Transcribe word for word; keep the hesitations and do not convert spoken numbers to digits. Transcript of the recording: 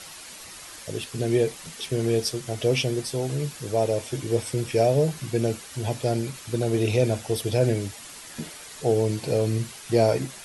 Aber ich bin dann wieder, ich bin dann wieder zurück nach Deutschland gezogen, war da für über fünf Jahre, bin dann, hab dann, bin dann wieder her nach Großbritannien. Und ähm, ja,